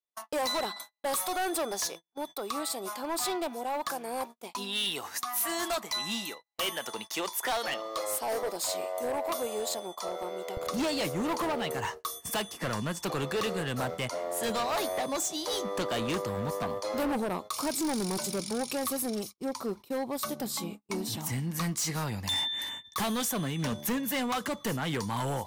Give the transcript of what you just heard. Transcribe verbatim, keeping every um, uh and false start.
いやほら、ラストダンジョンだし、もっと勇者に楽しんでもらおうかなって。いいよ、普通のでいいよ。変なとこに気を使うなよ。最後だし、喜ぶ勇者の顔が見たくて。いやいや、喜ばないから。さっきから同じところぐるぐる回って、すごい楽しいとか言うと思ったの。でもほら、カジノの街で冒険せずによく競馬してたし、勇者。全然違うよね。楽しさの意味を全然分かってないよ、魔王。